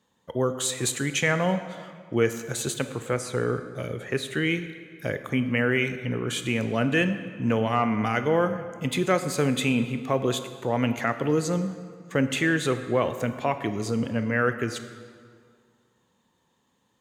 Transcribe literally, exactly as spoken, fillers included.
Works History Channel with Assistant Professor of History at Queen Mary University in London, Noam Magor. In two thousand seventeen, he published Brahmin Capitalism, Frontiers of Wealth and Populism in America's